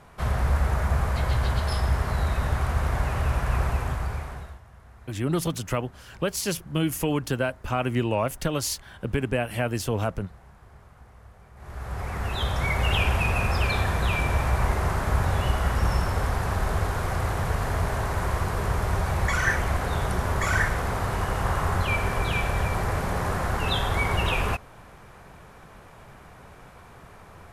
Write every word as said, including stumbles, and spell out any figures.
You in all sorts of trouble. Let's just move forward to that part of your life. Tell us a bit about how this all happened.